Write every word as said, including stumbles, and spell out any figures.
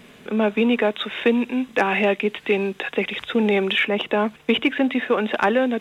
immer weniger zu finden. Daher geht es denen tatsächlich zunehmend schlechter. Wichtig sind sie für uns alle.